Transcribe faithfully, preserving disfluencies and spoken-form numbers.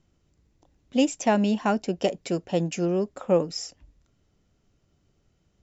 Please Tell Me How to get to Penjuru Close